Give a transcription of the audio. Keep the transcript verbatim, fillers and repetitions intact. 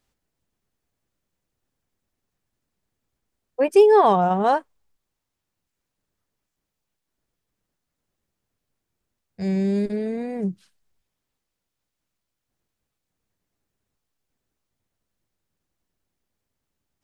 เฮ้ยจริงเหรออืม